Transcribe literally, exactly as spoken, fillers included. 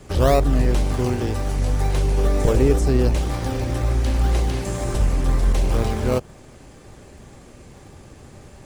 Пожарные были, полиция,